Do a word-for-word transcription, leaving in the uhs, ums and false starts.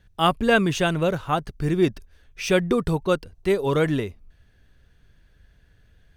आपल्या मिशांवर हात फिरवीत शड्डू ठोकत ते ओरडले.